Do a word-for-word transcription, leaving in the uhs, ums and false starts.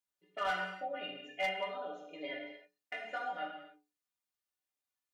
find coins and models in it, and so on.